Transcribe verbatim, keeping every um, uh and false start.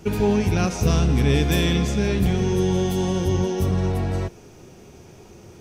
Y la sangre del Señor.